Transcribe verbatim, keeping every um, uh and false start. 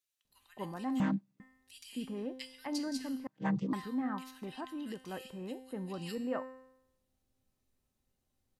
của món ăn nào. Vì thế, anh luôn trăn trở làm thế nào để phát huy được lợi thế về nguồn nguyên liệu.